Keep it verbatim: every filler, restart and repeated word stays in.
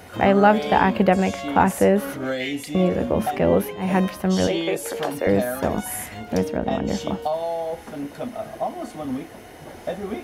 I loved the academic classes, musical skills. I had some really great professors, so it was really wonderful. Almost one week, every week.